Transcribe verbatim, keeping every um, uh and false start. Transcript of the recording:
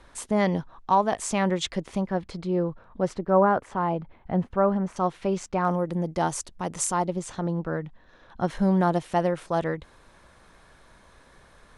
Then, all that Sandridge could think of to do was to go outside and throw himself face downward in the dust by the side of his hummingbird, of whom not a feather fluttered.